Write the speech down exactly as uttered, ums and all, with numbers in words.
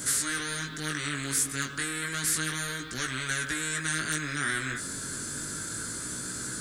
الصراط المستقيم صراط الذين أنعمت